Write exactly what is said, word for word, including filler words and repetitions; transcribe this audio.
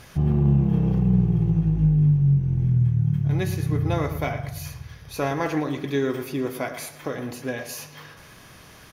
And this is with no effects. So imagine what you could do with a few effects put into this.